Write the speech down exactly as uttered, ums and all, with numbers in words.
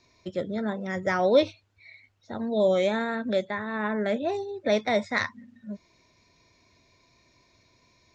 kiểu như là nhà giàu ấy, xong rồi à, người ta lấy hết lấy tài sản